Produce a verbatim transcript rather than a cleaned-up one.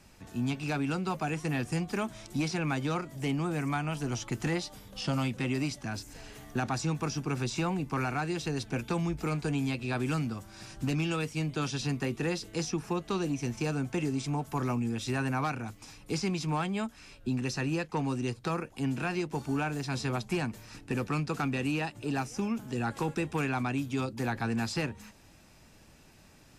Iñaki Gabilondo aparece en el centro y es el mayor de nueve hermanos, de los que tres son hoy periodistas. La pasión por su profesión y por la radio se despertó muy pronto en Iñaki Gabilondo. De mil novecientos sesenta y tres es su foto de licenciado en periodismo por la Universidad de Navarra. Ese mismo año ingresaría como director en Radio Popular de San Sebastián, pero pronto cambiaría el azul de la COPE por el amarillo de la cadena SER.